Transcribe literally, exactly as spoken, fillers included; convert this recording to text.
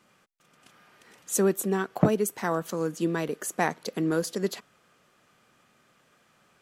So it's not quite as powerful as you might expect, and most of the time